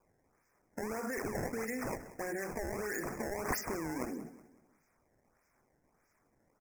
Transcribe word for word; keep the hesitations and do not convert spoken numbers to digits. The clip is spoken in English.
Another is Swedish, and her father is Paul Swinton.